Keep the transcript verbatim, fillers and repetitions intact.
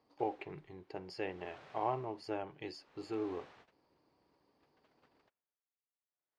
Spoken in Tanzania, one of them is Zulu.